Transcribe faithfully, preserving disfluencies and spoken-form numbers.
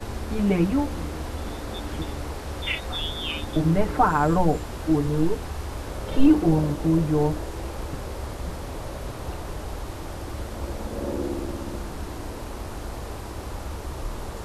ilẹ̀ yóò kù mẹ́fà àárọ̀ òní kí oòrùn tó yọ.